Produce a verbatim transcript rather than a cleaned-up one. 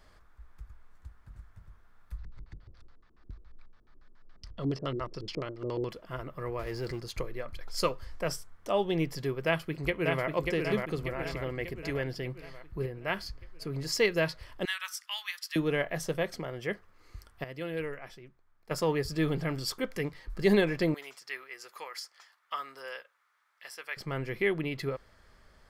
And we tell it not to destroy and load, and otherwise it'll destroy the object. So that's all we need to do with that. We can get rid of our update loop because we're actually going to make it do anything within that. So we can just save that. And now that's all we have to do with our S F X manager. Uh, the only other, actually, that's all we have to do in terms of scripting. But the only other thing we need to do is, of course, on the S F X manager here, we need to